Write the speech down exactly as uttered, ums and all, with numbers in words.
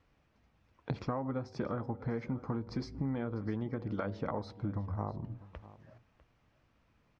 Ich glaube, dass die europäischen Polizisten mehr oder weniger die gleiche Ausbildung haben.